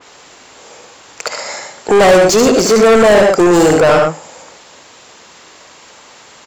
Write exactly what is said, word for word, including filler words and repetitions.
найди зеленая книга.